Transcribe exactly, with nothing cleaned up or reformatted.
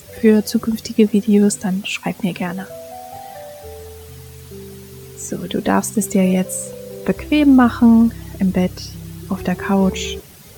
für zukünftige Videos, dann schreib mir gerne. So, du darfst es dir jetzt bequem machen, im Bett, auf der Couch,